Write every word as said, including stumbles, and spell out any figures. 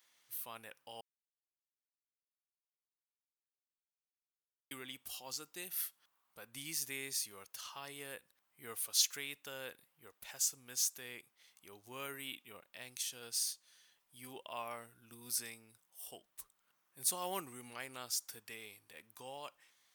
fun at all. Really positive, but these days you're tired, you're frustrated, you're pessimistic, you're worried, you're anxious, you are losing hope. And so I want to remind us today that God